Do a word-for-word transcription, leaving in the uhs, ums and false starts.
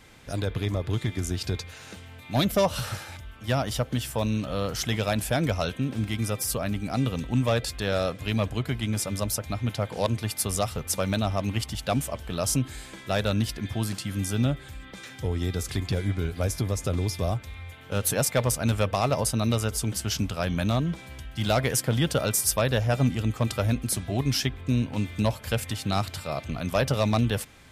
an der Bremer Brücke gesichtet. Moinzoch. Ja, ich habe mich von äh, Schlägereien ferngehalten, im Gegensatz zu einigen anderen. Unweit der Bremer Brücke ging es am Samstagnachmittag ordentlich zur Sache. Zwei Männer haben richtig Dampf abgelassen, leider nicht im positiven Sinne. Oh je, das klingt ja übel. Weißt du, was da los war? Äh, zuerst gab es eine verbale Auseinandersetzung zwischen drei Männern. Die Lage eskalierte, als zwei der Herren ihren Kontrahenten zu Boden schickten und noch kräftig nachtraten. Ein weiterer Mann, der